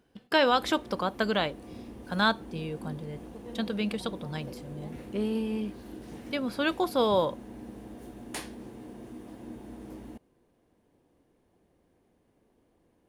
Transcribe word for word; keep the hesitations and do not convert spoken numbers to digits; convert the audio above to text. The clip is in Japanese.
一回ワークショップとかあったぐらいかなっていう感じで、ちゃんと勉強したことないんですよね。えー、でもそれこそ